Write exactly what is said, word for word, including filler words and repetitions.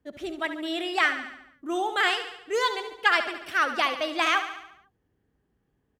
เธอพิมพ์วันนี้หรือยังรู้ไหมเรื่องนั้นกลายเป็นข่าวใหญ่ไปแล้ว